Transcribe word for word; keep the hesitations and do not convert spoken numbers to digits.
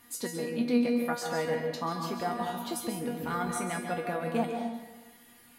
me. You do get frustrated at times. You go, oh, I've just been to the pharmacy, now I've got to go again.